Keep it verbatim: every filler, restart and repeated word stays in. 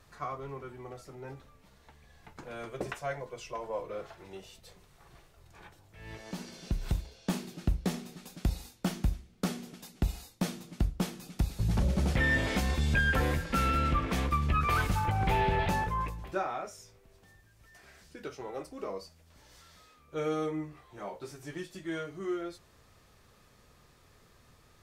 Kabeln oder wie man das dann nennt, äh, wird sich zeigen, ob das schlau war oder nicht. Das sieht doch schon mal ganz gut aus. Ähm, ja, ob das jetzt die richtige Höhe ist.